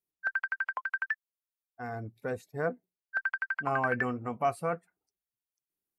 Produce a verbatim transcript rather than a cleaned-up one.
and paste here. Now I don't know password.